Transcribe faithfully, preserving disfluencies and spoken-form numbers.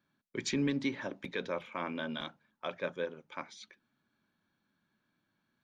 Wyt ti'n mynd i helpu gyda'r rhan yna ar gyfer y Pasg?